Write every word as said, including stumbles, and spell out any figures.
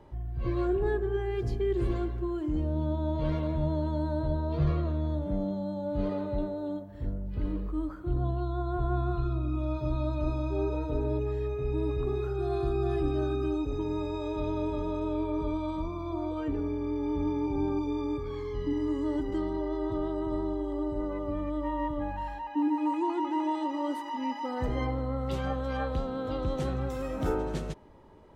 Надвечір за поля покохала, покохала я до болю молодого, молодого скрипаля.